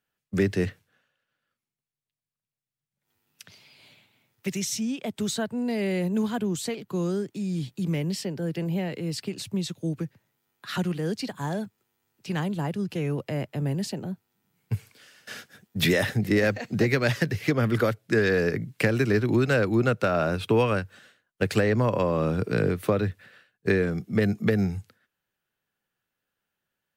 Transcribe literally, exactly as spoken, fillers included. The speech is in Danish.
ved det. Vil det sige, at du sådan, øh, nu har du selv gået i, i mandecentret i den her øh, skilsmissegruppe. Har du lavet dit eget, din egen light-udgave af, af mandecentret? Ja, det, er, det, kan man, det kan man vel godt øh, kalde det lidt, uden at, uden at der er store re- reklamer og, øh, for det. Øh, men, men